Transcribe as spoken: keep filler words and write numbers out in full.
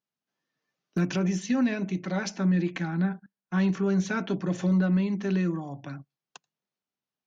La tradizione antitrust americana ha influenzato profondamente l'Europa.